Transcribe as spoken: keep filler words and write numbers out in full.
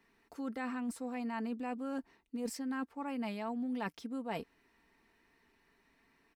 दुखु दाहां सहायनानैब्लाबो नेर्सोना फरायनायाव मुं लाखिबोबाय।